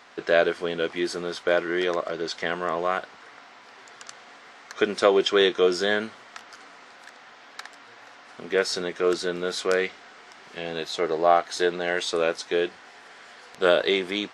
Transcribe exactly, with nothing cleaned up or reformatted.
with that if we end up using this battery a lot, or this camera a lot. Couldn't tell which way it goes in. I'm guessing it goes in this way, and it sort of locks in there, so that's good. The A V